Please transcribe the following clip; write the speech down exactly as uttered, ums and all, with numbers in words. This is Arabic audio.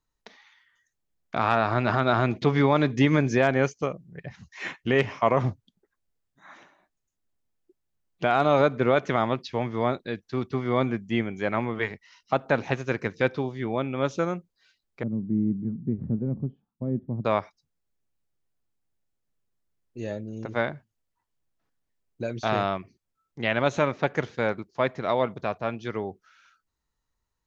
هن هن هن تو بي وان الديمونز يعني يا اسطى. ليه حرام. لا انا لغايه دلوقتي ما عملتش واحد في واحد اتنين اتنين في واحد للديمونز يعني هم بي... حتى الحتت اللي كانت فيها اتنين في واحد مثلا كانوا بي... بي... بيخلينا نخش فايت واحده واحده. انت يعني فاهم. لا مش فاهم. آم... يعني مثلا فاكر في الفايت الاول بتاع تانجيرو